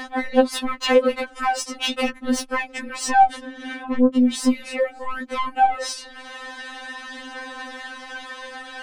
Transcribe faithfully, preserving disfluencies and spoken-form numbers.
Her lips were tightly compressed, and she kept whispering to herself, "What do you see if you're more than noticed?"